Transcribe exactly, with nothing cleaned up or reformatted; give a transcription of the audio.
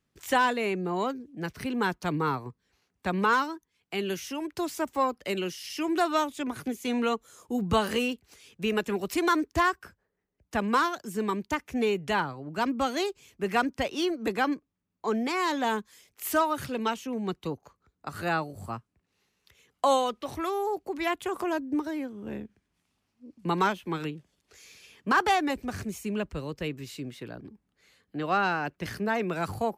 קצה עליהם מאוד, נתחיל מהתמר. תמר, אין לו שום תוספות, אין לו שום דבר שמכניסים לו, הוא בריא, ואם אתם רוצים ממתק, תמר זה ממתק נהדר, הוא גם בריא וגם טעים וגם עונה על הצורך למשהו מתוק אחרי הארוחה. או תאכלו קוביית שוקולד מריר, ממש מריר. מה באמת מכניסים לפירות היבשים שלנו? אני רואה, הטכנאי מרחוק